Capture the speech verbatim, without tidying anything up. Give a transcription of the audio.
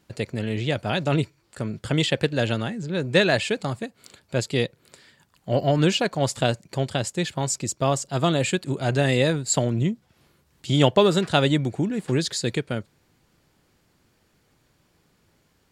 la technologie apparaître dans les comme, premiers chapitres de la Genèse, là, dès la chute, en fait, parce que on, on a juste à constra- contraster, je pense, ce qui se passe avant la chute où Adam et Ève sont nus, puis ils n'ont pas besoin de travailler beaucoup, là, il faut juste qu'ils s'occupent un